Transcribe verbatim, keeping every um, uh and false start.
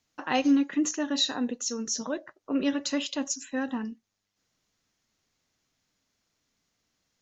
eigene künstlerische Ambitionen zurück, um ihre Töchter zu fördern.